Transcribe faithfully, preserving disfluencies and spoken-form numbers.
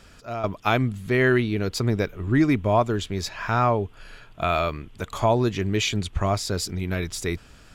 Um, I'm very, you know, it's something that really bothers me is how um, the college admissions process in the United States